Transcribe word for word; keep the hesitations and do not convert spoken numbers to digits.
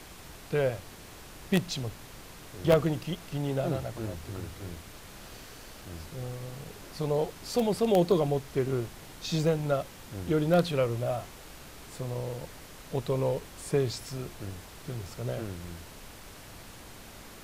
でピッチも逆に 気, 気にならなくなってくるという、そのそもそも音が持ってる自然な、よりナチュラルなその音の性質っていうんですかね、